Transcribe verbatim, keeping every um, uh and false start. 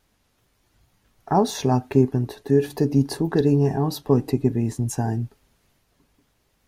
Ausschlaggebend dürfte die zu geringe Ausbeute gewesen sein.